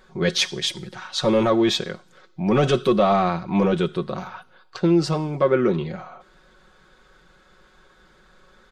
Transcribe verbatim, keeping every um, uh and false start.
외치고 있습니다. 선언하고 있어요. 무너졌도다, 무너졌도다. 큰 성 바벨론이여.